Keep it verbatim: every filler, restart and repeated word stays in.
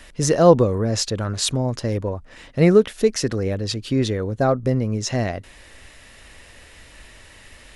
His elbow rested on a small table, and he looked fixedly at his accuser without bending his head.